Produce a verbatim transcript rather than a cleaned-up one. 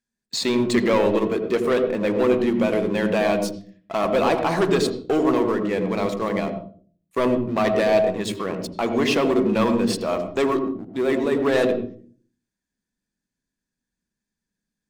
seem to go a little bit different, and they want to do better than their dads. Uh, but I, I heard this over and over again when I was growing up from my dad and his friends. I wish I would have known this stuff. They were they, they read